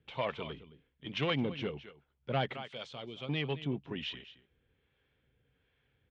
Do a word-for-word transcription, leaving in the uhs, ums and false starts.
tartly, enjoying a joke that I confess I was unable to appreciate.